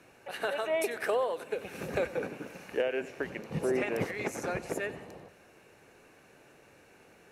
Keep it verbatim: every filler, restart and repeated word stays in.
I'm too cold. Yeah, it is freaking freezing. It's ten degrees, is that what you said?